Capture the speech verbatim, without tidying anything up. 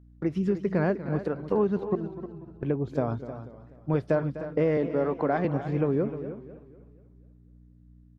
Preciso este canal muestra todos esos productos que le gustaban. Muestran el verdadero coraje, no sé si lo vio.